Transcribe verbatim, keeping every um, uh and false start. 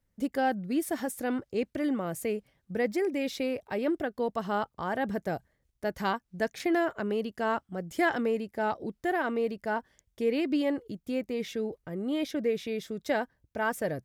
द्व्यधिक द्विसहस्रं एप्रिल् मासे ब्रज़िल् देशे अयं प्रकोपः आरभत तथा दक्षिण अमेरिका, मध्य अमेरिका, उत्तर अमेरिका, केरिबियन् इत्येतेषु अन्येषु देशेषु च प्रासरत्।